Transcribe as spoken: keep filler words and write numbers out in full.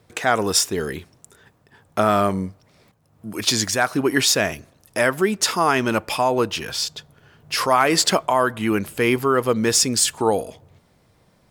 catalyst theory, um, which is exactly what you're saying. Every time an apologist tries to argue in favor of a missing scroll,